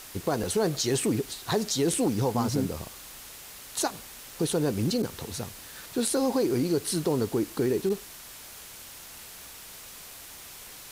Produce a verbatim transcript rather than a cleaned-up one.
一半的，虽然结束以后还是结束以后发生的哈，账会算在民进党头上，就是社会会有一个自动的归归类，就是说